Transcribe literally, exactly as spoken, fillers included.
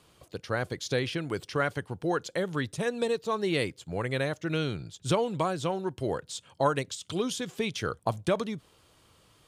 The traffic station with traffic reports every ten minutes on the eights, morning and afternoons. Zone by zone reports are an exclusive feature of W.